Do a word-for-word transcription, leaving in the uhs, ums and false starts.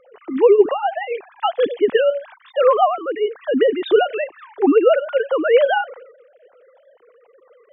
Volgare, असंच चित्र सर्व गावांमध्ये सध्या दिसू लागले. उमेदवार अर्थ मर्यादा